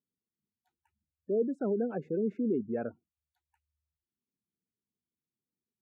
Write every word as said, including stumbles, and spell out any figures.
Ɗaya bisa hudun ashirin shi ne biyar.